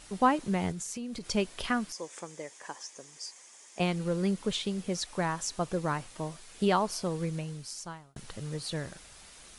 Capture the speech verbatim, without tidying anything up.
The white man seemed to take counsel from their customs, and relinquishing his grasp of the rifle, he also remained silent and reserved.